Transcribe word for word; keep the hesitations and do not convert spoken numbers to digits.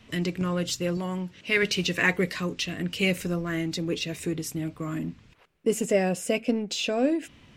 and acknowledge their long heritage of agriculture and care for the land in which our food is now grown. This is our second show.